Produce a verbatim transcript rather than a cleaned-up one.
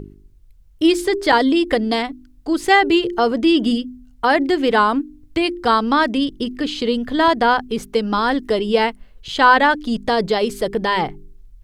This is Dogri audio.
इस चाल्ली कन्नै कुसै बी अवधि गी अर्धविराम ते कामा दी इक श्रृंखला दा इस्तेमाल करियै शारा कीता जाई सकदा ऐ।